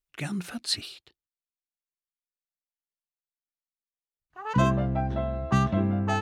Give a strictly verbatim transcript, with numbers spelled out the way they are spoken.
gern Verzicht.